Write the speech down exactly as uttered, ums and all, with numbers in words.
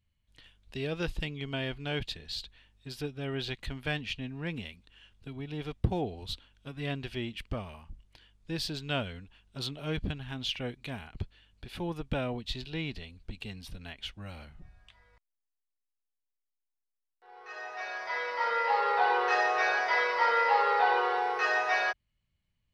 The other thing you may have noticed is that there is a convention in ringing that we leave a pause at the end of each bar. This is known as an open handstroke gap before the bell which is leading begins the next row.